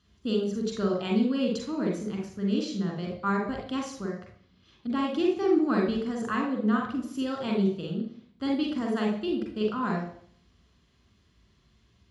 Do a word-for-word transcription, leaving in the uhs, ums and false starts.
Things which go any way towards an explanation of it are but guesswork, and I give them more because I would not conceal anything than because I think they are.